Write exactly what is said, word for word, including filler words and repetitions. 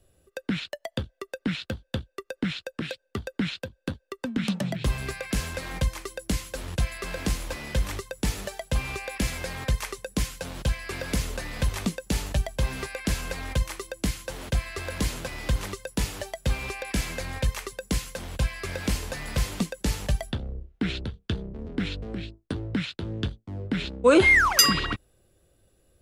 Ui.